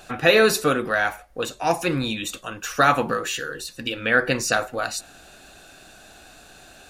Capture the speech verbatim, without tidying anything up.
Pompeo's photograph was often used on travel brochures for the American Southwest.